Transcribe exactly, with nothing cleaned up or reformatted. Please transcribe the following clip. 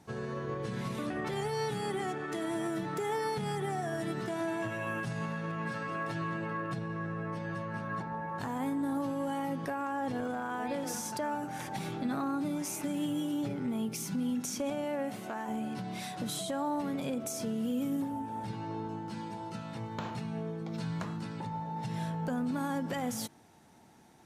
I know I got a lot of stuff, and honestly it makes me terrified of showing it to you. But my best